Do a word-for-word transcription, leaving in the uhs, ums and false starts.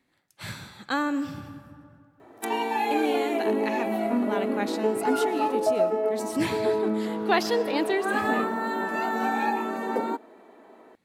Um, in the end, I have a lot of questions. I'm sure you do too. There's questions, answers?